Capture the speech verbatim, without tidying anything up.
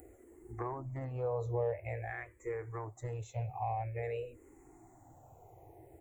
Both videos were in active rotation on many